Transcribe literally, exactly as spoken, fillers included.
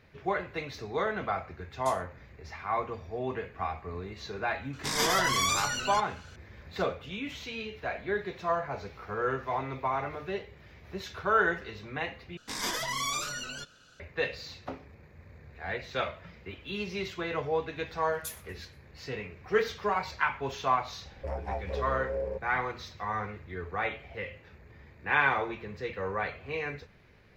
Important things to learn about the guitar is how to hold it properly so that you can learn and have fun. So, do you see that your guitar has a curve on the bottom of it? This curve is meant to be like this. Okay, so the easiest way to hold the guitar is sitting crisscross applesauce with the guitar balanced on your right hip. Now we can take our right hand